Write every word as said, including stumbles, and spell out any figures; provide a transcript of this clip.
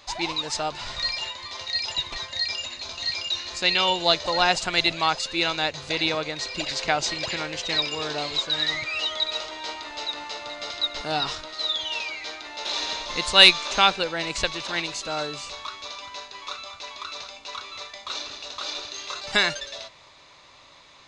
speeding this up. Because I know, like, the last time I did mock speed on that video against Peach's Cow, so you couldn't understand a word I was saying. Ugh. It's like Chocolate Rain, except it's raining stars. Huh.